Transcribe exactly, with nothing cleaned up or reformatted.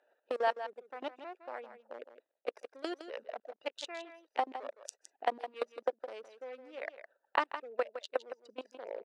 He left with the furniture for import, exclusive of the pictures and books, and then used the place for a year, after which it was to be sold.